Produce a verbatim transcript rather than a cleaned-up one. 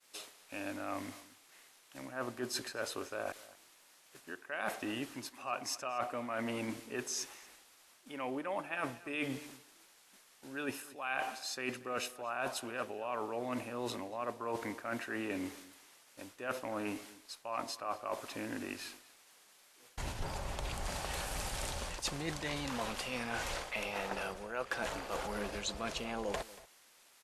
and, um, and we have a good success with that. If you're crafty, you can spot and stock them. I mean, it's, you know, we don't have big, really flat sagebrush flats. We have a lot of rolling hills and a lot of broken country, and, and definitely spot and stock opportunities. It's midday in Montana, and uh, we're elk hunting, but we're, there's a bunch of antelope